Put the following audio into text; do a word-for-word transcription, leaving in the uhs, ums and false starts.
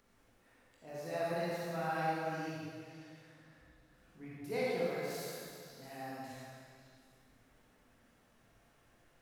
as evidenced by the ridiculous and